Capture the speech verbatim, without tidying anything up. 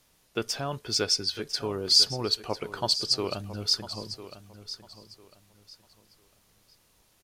The town possesses Victoria's smallest public hospital and nursing home.